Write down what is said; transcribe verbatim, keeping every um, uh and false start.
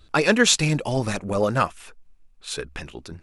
"I understand all that well enough," said Pendleton.